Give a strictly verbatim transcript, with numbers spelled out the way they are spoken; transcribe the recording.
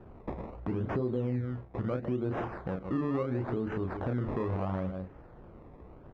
But until then, connect with us on any one of your socials, Tennis So High.